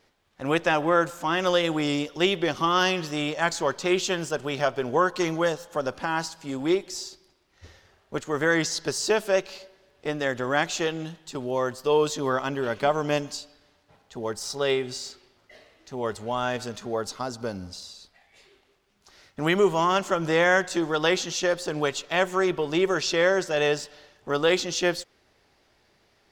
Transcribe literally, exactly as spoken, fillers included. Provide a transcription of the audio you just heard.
And with that word, finally, we leave behind the exhortations that we have been working with for the past few weeks, which were very specific in their direction towards those who are under a government, towards slaves, towards wives, and towards husbands. And we move on from there to relationships in which every believer shares, that is, relationships